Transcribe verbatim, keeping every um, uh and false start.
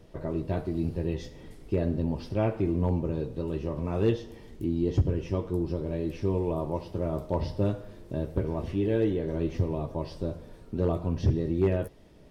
La qualitat i l'interès que han demostrat i el nombre de les jornades, i és per això que us agraeixo la vostra aposta per la Fira i agraeixo l'aposta de la Conselleria.